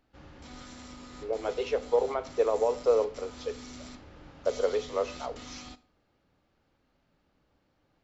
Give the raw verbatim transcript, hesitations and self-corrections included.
La mateixa forma té la volta del transsepte, que travessa les naus.